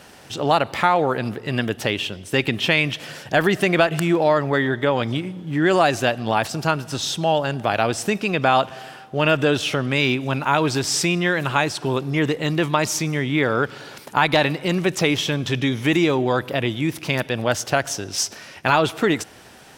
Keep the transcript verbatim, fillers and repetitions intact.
There's a lot of power in, in invitations. They can change everything about who you are and where you're going. You, you realize that in life. Sometimes it's a small invite. I was thinking about one of those for me when I was a senior in high school. Near the end of my senior year, I got an invitation to do video work at a youth camp in West Texas. And I was pretty excited.